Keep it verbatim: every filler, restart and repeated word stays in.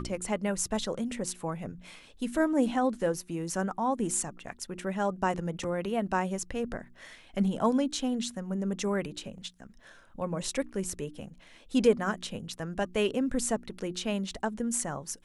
politics had no special interest for him. He firmly held those views on all these subjects which were held by the majority and by his paper, and he only changed them when the majority changed them. Or more strictly speaking, he did not change them, but they imperceptibly changed of themselves